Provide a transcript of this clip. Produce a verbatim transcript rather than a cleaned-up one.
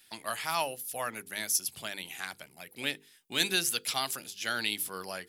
or how far in advance does planning happen? Like when when does the conference journey for like